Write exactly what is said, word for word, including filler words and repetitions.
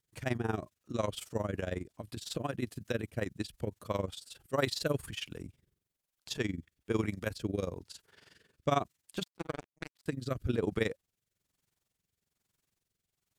came out last Friday, I've decided to dedicate this podcast very selfishly to building better worlds. But just to mix things up a little bit,